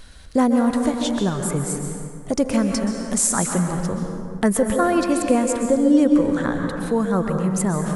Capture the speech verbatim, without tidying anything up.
Lanyard fetched glasses, a decanter, a siphon bottle, and supplied his guest with a liberal hand before helping himself.